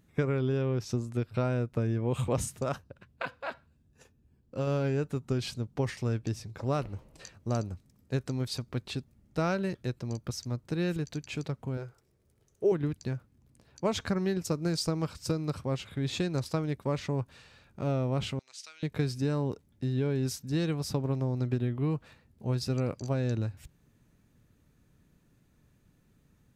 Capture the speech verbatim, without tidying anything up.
Королева все вздыхает о его хвоста. А, это точно пошлая песенка. Ладно, ладно. Это мы все почитали, это мы посмотрели. Тут что такое? О, лютня. Ваш кормилец — одна из самых ценных ваших вещей. Наставник вашего, э, вашего наставника сделал ее из дерева, собранного на берегу озера Ваэля.